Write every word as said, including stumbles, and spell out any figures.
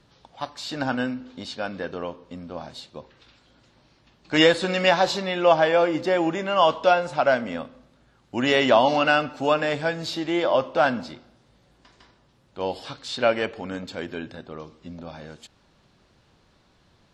확신하는 이 시간 되도록 인도하시고 그 예수님이 하신 일로 하여 이제 우리는 어떠한 사람이요 우리의 영원한 구원의 현실이 어떠한지 또 확실하게 보는 저희들 되도록 인도하여 주옵소서.